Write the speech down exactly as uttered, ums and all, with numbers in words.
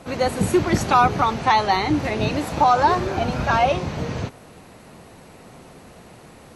With us a superstar from Thailand. Her name is Paula, and in Thai